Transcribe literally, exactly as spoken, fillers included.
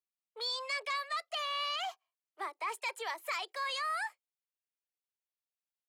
みんな頑張って。私たちは最高よ。